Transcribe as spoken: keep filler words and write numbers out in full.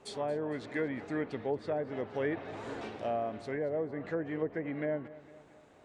Slider was good. He threw it to both sides of the plate. Um, so yeah, that was encouraging. He looked like he managed